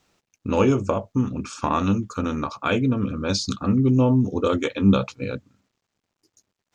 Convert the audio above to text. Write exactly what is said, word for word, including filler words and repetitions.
Neue Wappen und Fahnen können nach eigenem Ermessen angenommen oder geändert werden.